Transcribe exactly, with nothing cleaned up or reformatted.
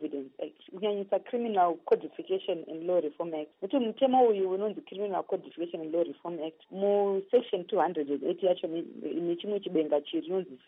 Evidence Act kunyanyisa Criminal Codification and Law Reform Act. Kuti mutemo uyu unonzi Criminal Codification and Law Reform Act mu section two hundred eighty yacho ni chimwe chibenga chiri nonzi